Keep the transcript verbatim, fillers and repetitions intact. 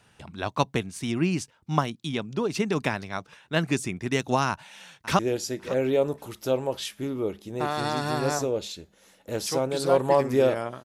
แล้วก็เป็นซีรีส์ใหม่เอี่ยมด้วยเช่นเดียวกันนะครับนั่นคือสิ่งที่เรียกว่า Gidersek Eryan'ı kurtarmak Spielberg yine ikinci Dünya Savaşı efsane Normandiya